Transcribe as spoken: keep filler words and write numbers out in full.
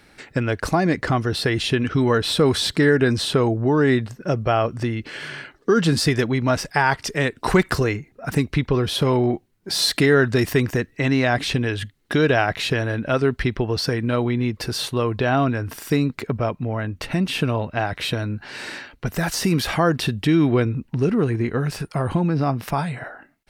in the climate conversation who are so scared and so worried about the urgency that we must act quickly. I think people are so scared they think that any action is good action, and other people will say, no, we need to slow down and think about more intentional action. But that seems hard to do when literally the earth, our home, is on fire.